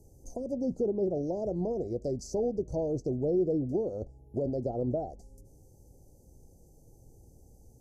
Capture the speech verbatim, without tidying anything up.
probably could have made a lot of money if they'd sold the cars the way they were when they got them back.